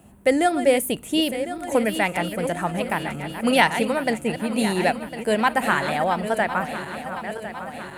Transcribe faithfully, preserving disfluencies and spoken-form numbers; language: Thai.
เป็นเรื่องเบสิกที่คนเป็นแฟนกันควรจะทำให้กันอะไรเงี้ยมึงอย่าคิดว่ามันเป็นสิ่งที่ดีแบบเกินมาตรฐานแล้วอ่ะมึงเข้าใจปะ